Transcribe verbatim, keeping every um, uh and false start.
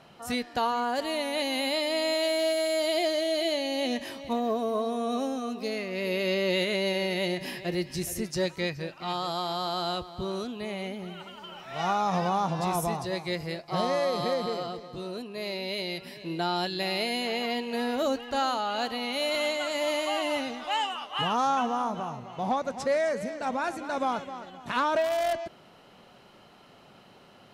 सितारे होंगे अरे जिस जगह आपने वाह वाह वाह जिस जगह आपने नालैन उतारे। वाह वाह वाह बहुत अच्छे, जिंदाबाद जिंदाबाद।